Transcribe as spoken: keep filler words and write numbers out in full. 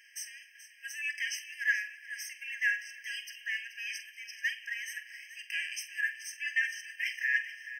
possibilidades de entender mesmo dentro da empresa e quer explorar possibilidades de mercado.